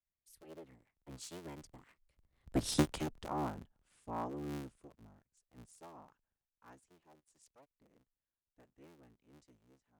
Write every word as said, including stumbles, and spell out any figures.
persuaded her, and she went back. But he kept on following the footmarks and saw, as he had suspected, that they went into his house.